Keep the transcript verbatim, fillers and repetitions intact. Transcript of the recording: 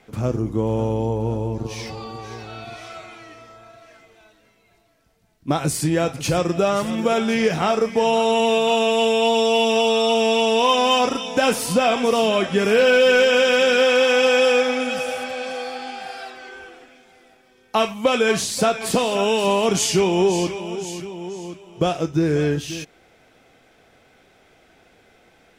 پرگار شد. معصیت کردم ولی هر بار دستم را گرفت، اولش ستار شد بعدش